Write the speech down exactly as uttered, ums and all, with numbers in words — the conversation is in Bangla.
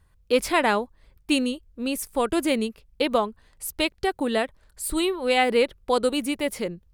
এছাড়াও, তিনি মিস ফটোজেনিক এবং স্পেকটাকুলার সুইমওয়্যারের পদবি জিতেছেন।